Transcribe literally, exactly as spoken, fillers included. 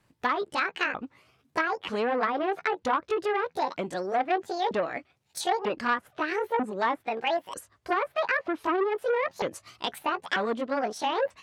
Byte dot com. Byte clear aligners are doctor-directed and delivered to your door. Treatment costs thousands less than braces. Plus, they offer financing options. Accept eligible insurance